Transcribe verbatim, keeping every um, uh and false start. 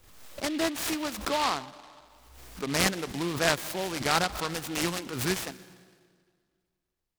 And then she was gone. The man in the blue vest slowly got up from his kneeling position.